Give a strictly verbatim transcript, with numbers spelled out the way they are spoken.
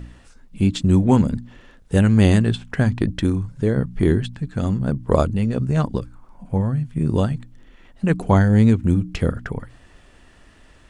each new woman, then a man is attracted to, there appears to come a broadening of the outlook, or, if you like, an acquiring of new territory.